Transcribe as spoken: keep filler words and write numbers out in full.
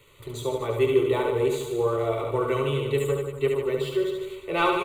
consult my video database for uh, Bordoni and different different registers, and I'll